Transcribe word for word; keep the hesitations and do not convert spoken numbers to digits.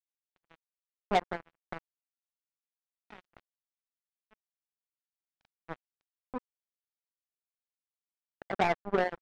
about where